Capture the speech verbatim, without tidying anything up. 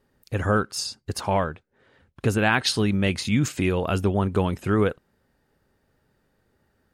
It hurts. It's hard because it actually makes you feel, as the one going through it,